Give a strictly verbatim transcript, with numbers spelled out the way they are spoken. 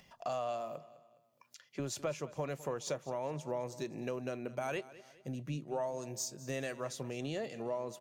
Uh, he was a special opponent for Seth Rollins. Rollins didn't know nothing about it, and he beat Rollins then at WrestleMania, and Rollins